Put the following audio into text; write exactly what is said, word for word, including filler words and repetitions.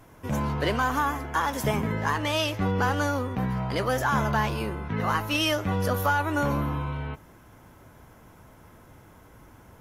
But in my heart, I understand, I made my move, and it was all about you. Now I feel so far removed.